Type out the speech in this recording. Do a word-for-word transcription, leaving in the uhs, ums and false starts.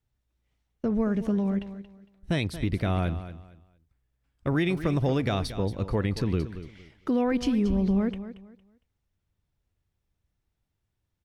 The word of the Lord. Thanks be to God. A reading from the Holy Gospel according to Luke. Glory to you, O Lord.